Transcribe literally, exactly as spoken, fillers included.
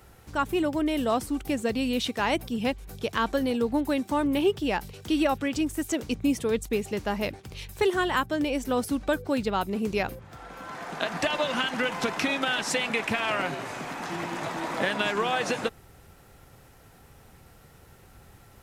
काफी लोगों ने लॉ सूट के जरिए ये शिकायत की है कि एप्पल ने लोगों को इन्फॉर्म नहीं किया कि ये ऑपरेटिंग सिस्टम इतनी स्टोरेज स्पेस लेता है। फिलहाल एप्पल ने इस लॉ सूट पर कोई जवाब नहीं दिया।